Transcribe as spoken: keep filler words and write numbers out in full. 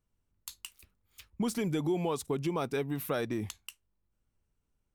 Muslims dey go mosque for Jumat every Friday.